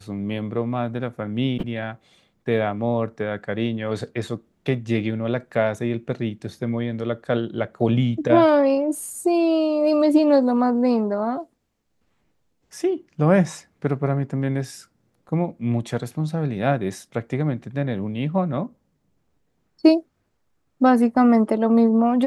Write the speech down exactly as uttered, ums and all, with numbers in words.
un miembro más de la familia, te da amor, te da cariño, o sea, eso que llegue uno a la casa y el perrito esté moviendo la, cal- la colita, Ay, sí, dime si no es lo más lindo, ¿ah? sí, lo es, pero para mí también es como mucha responsabilidad, es prácticamente tener un hijo, ¿no? Sí, básicamente lo mismo.